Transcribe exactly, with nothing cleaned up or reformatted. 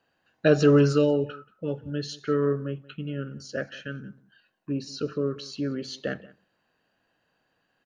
As a result of Mister McKinnon's action, he suffered serious damage.